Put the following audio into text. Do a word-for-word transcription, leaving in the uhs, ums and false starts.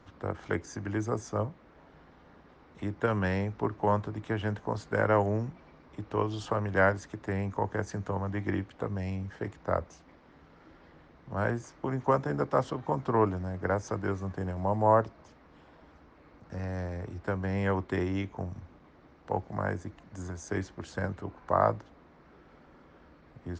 da flexibilização, e também por conta de que a gente considera um e todos os familiares que têm qualquer sintoma de gripe também infectados. Mas, por enquanto, ainda está sob controle, né? Graças a Deus não tem nenhuma morte. É, e também a U T I com pouco mais de dezesseis por cento ocupado. Isso